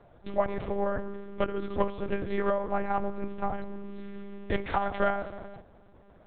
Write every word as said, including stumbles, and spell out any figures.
twenty-four, but it was closer to zero like Hamilton time. In contrast,